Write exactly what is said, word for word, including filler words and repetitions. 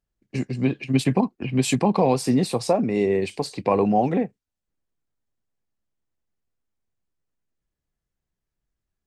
Je, je me, je me suis pas, je me suis pas encore renseigné sur ça, mais je pense qu'il parle au moins anglais.